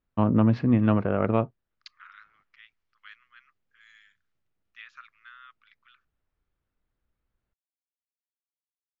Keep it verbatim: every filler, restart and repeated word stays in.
No, no me sé ni el nombre, la verdad. Ah, ok. Bueno, bueno. Eh, ¿tienes alguna película?